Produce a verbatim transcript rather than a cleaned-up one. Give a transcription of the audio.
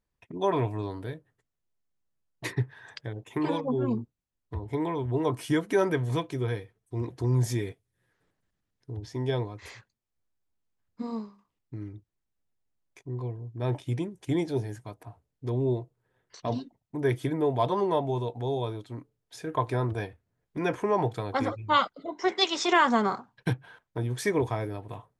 캥거루로 부르던데? 약간 캥거루, 캥거루. 어, 캥거루 뭔가 귀엽긴 한데 무섭기도 해. 동, 동시에. 좀 신기한 것 같아. 어, 음, 캥거루. 난 기린? 기린이 좀 재밌을 것 같다. 너무, 아, 기린? 근데 기린 너무 맛없는 거 먹어, 먹어가지고 좀 싫을 것 같긴 한데. 맨날 풀만 먹잖아, 맞아, 기린. 오빠 풀떼기 싫어하잖아. 난 육식으로 가야 되나 보다.